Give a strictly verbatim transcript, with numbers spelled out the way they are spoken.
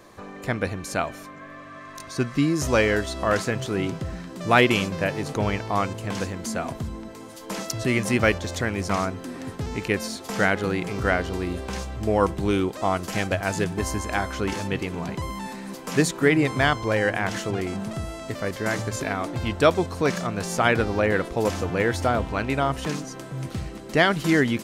Kemba himself. So these layers are essentially lighting that is going on Kemba himself. So you can see if I just turn these on, it gets gradually and gradually more blue on Kemba, as if this is actually emitting light. This gradient map layer actually, if I drag this out, if you double click on the side of the layer to pull up the layer style blending options, down here you